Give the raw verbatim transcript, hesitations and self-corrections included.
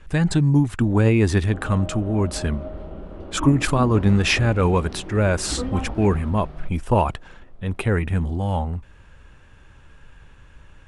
Phantom moved away as it had come towards him. Scrooge followed in the shadow of its dress, which bore him up, he thought, and carried him along.